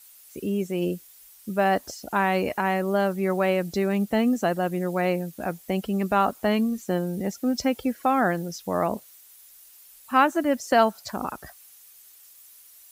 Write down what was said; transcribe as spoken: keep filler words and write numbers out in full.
It's easy. But I I love your way of doing things. I love your way of, of thinking about things, and it's going to take you far in this world. Positive self-talk.